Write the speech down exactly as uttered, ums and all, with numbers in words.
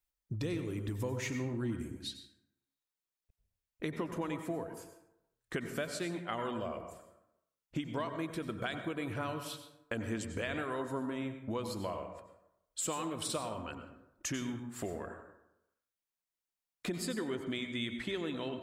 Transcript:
Daily Devotional Readings. April twenty-fourth. Confessing our love. He brought me to the banqueting house, and his banner over me was love. Song of Solomon, two four. Consider with me the appealing Old